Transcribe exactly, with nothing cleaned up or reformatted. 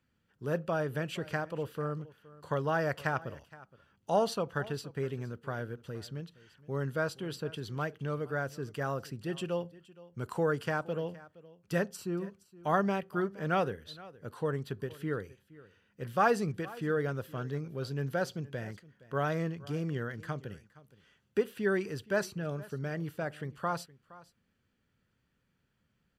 led by venture capital firm Corlaya Capital. Also participating in the private placement were investors such as Mike Novogratz's Galaxy Digital, Macquarie Capital, Dentsu, Armat Group, and others, according to Bitfury. Advising Bitfury on the funding was an investment bank, Brian Gamier and Company. Bitfury is best known for manufacturing process